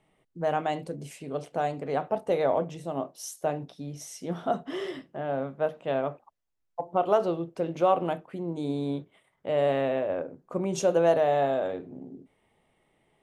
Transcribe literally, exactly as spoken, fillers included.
veramente ho difficoltà incredibili. A parte che oggi sono stanchissima, eh, perché ho ho parlato tutto il giorno e quindi eh, comincio ad avere